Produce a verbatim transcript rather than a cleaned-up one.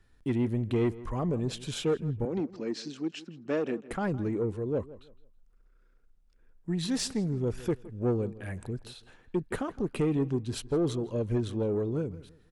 It even gave prominence to certain bony places which the bed had kindly overlooked. Resisting the thick woolen anklets, it complicated the disposal of his lower limbs.